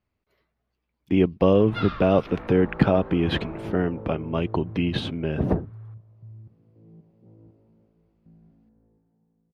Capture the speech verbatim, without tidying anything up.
The above about the third copy is confirmed by Michael D. Smith.